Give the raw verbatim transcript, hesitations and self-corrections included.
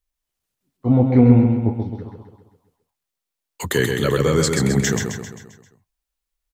Como que un poquito. Ok, la verdad es que mucho.